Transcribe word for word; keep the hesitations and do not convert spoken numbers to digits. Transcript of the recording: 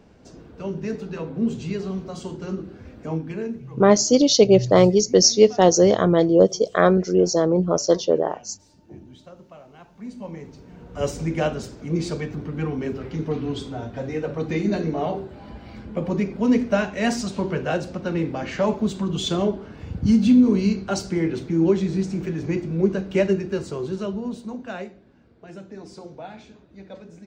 مسیر شگفت‌انگیز به سوی فضای عملیاتی امن روی زمین حاصل شده است. As ligadas inicialmente no primeiro momento a quem produz na cadeia da proteína animal, para poder conectar essas propriedades para também baixar o custo de produção e diminuir as perdas, porque hoje existe infelizmente muita queda de tensão. Às vezes a luz não cai, mas a tensão baixa e acaba desligando.